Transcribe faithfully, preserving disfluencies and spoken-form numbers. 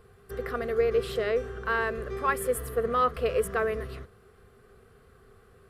It's becoming a real issue. Um, the prices for the market is going